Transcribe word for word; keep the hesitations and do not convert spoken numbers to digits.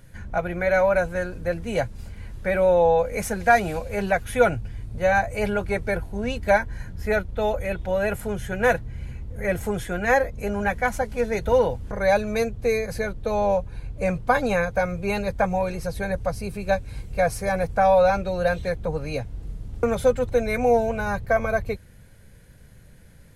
a primeras horas del, del día. Pero es el daño, es la acción, ya es lo que perjudica, ¿cierto?, el poder funcionar. El funcionar en una casa que es de todo. Realmente, ¿cierto?, empaña también estas movilizaciones pacíficas que se han estado dando durante estos días. Nosotros tenemos unas cámaras que